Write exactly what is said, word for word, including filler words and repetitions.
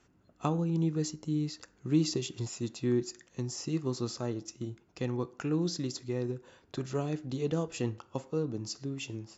our universities, research institutes and civil society can work closely together to drive the adoption of urban solutions.